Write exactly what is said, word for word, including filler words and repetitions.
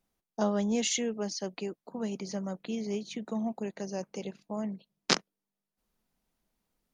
Abo banyeshuri basabwe kubahiriza amabwiriza y'ikigo nko kureka za telefoni